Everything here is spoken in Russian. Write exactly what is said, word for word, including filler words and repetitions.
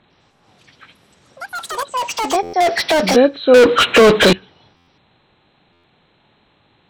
Кто-то. Кто-то. Кто-то.